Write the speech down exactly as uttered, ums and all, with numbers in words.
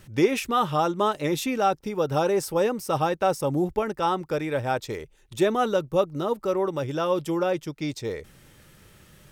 દેશમાં હાલમાં એંશી લાખથી વધારે સ્વયં સહાયતા સમૂહ પણ કામ કરી રહ્યા છે, જેમાં લગભગ નવ કરોડ મહિલાઓ જોડાઈ ચૂકી છે.